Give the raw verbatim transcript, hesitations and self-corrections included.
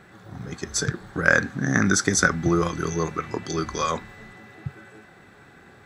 I'll make it say red. And in this case I have blue. I'll do a little bit of a blue glow.